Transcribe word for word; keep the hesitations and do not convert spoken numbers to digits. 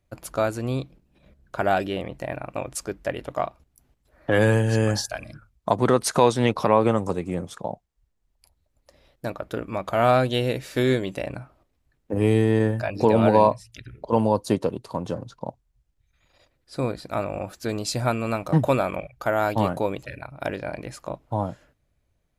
使わずに唐揚げみたいなのを作ったりとかへしまえ。したね。油使わずに唐揚げなんかできるんですか？なんかと、まあ唐揚げ風みたいなええ。感じではあるんで衣が、すけど。衣がついたりって感じなんですか？そうです。あの、普通に市販のなんかうん。粉の唐揚げはい。粉みたいなあるじゃないですか。はい。